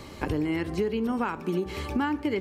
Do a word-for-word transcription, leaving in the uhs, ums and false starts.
delle energie rinnovabili, ma anche del